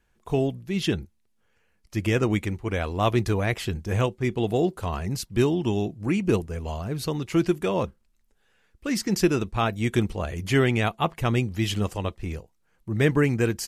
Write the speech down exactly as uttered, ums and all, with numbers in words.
called Vision. Together we can put our love into action to help people of all kinds build or rebuild their lives on the truth of God. Please consider the part you can play during our upcoming Vision-a-thon appeal, remembering that it's